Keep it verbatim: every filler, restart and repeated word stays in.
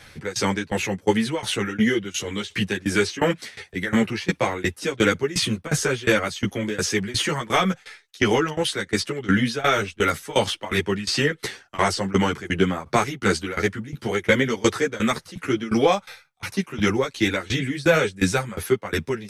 Placé en détention provisoire sur le lieu de son hospitalisation, également touché par les tirs de la police, une passagère a succombé à ses blessures. Un drame qui relance la question de l'usage de la force par les policiers. Un rassemblement est prévu demain à Paris, place de la République, pour réclamer le retrait d'un article de loi, article de loi qui élargit l'usage des armes à feu par les policiers.